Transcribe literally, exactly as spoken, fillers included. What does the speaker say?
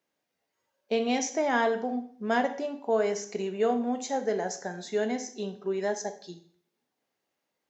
En este álbum, Martin co-escribió muchas de las canciones incluidas aquí.